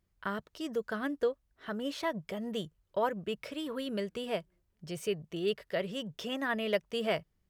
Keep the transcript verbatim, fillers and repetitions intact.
आपकी दुकान तो हमेशा गंदी और बिखरी हुई मिलती है जिसे देख कर ही घिन आने लगती है।